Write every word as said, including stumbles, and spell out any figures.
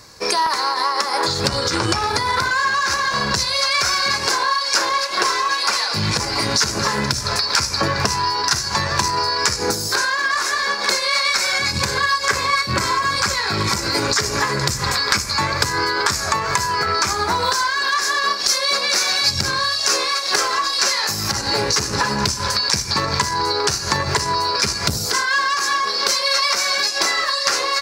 God, don't you know that I've been